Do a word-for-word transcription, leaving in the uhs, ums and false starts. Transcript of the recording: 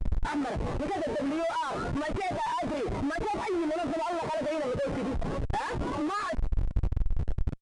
أما مكان الدبليو آر مكان أدري مكان أي منظمة الله خلق هنا بتوكيد ها ما